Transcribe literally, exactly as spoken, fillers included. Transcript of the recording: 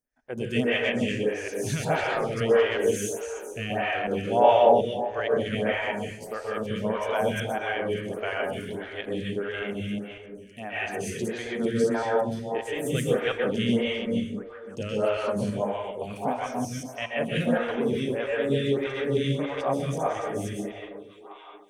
the demon continues its and the wall breaking down, start moving north and then moving back, getting deeper in, and as it continues to go, it seems like the game does some offense, and I believe every game comes offense, obviously.